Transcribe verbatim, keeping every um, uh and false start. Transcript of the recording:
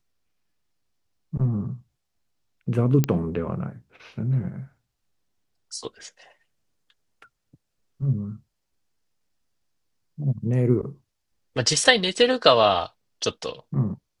うん。座布団ではないですね。そうですね。うん。もう寝る。まあ、実際寝てるかは、ちょっと、うん。